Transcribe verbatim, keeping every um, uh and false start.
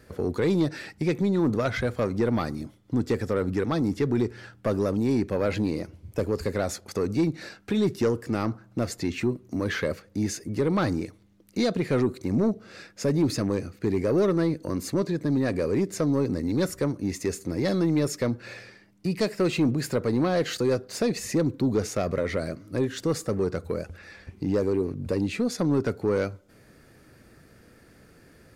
в Украине и как минимум два шефа в Германии. Ну, те, которые в Германии, те были поглавнее и поважнее. Так вот, как раз в тот день прилетел к нам навстречу мой шеф из Германии. И я прихожу к нему, садимся мы в переговорной, он смотрит на меня, говорит со мной на немецком, естественно, я на немецком, и как-то очень быстро понимает, что я совсем туго соображаю. Говорит, что с тобой такое? И я говорю, да ничего со мной такое.